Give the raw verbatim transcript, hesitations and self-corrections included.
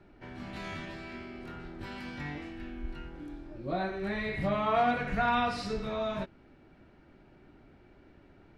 When they put across the border